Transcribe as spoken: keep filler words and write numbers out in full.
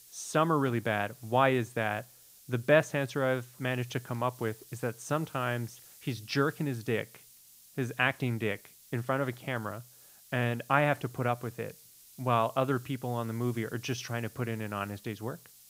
Some are really bad. Why is that? The best answer I've managed to come up with is that sometimes he's jerking his dick, his acting dick, in front of a camera, and I have to put up with it while other people on the movie are just trying to put in an honest day's work.